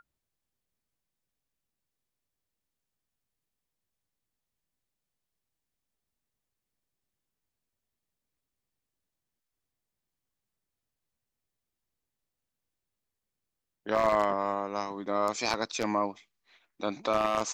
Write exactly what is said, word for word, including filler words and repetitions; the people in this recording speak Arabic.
يا لهوي، ده في حاجات ياما أوي. ده انت